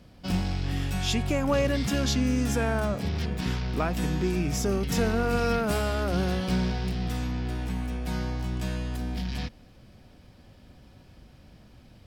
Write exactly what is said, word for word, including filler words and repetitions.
She can't wait until she's out. Life can be so tough.